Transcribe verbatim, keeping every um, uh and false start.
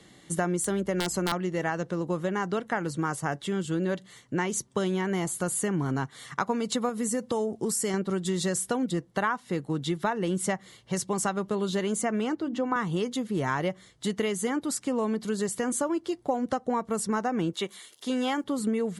da missão internacional liderada pelo governador Carlos Mas Ratinho Júnior na Espanha nesta semana. A comitiva visitou o Centro de Gestão de Tráfego de Valência, responsável pelo gerenciamento de uma rede viária de trezentos quilômetros de extensão e que conta com aproximadamente quinhentos mil